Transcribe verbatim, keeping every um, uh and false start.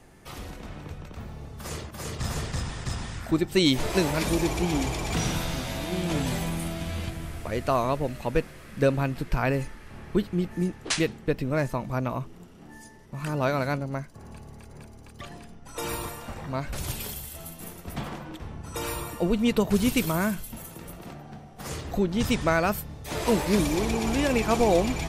คูณสิบสี่หนึ่งพันคูณสิบสี่ไปต่อครับผมขอเบ็ดเดิมพันสุดท้ายเลยอุ้ยมีมีเบ็ดเบ็ดถึงเท่าไหร่สองพันเนาะเอาห้าร้อยก่อนแล้วกันมามาโอ้ยมีตัวคูณยี่สิบมาคูณยี่สิบมาแล้วโอ้โหรู้เรื่องนี่ครับผม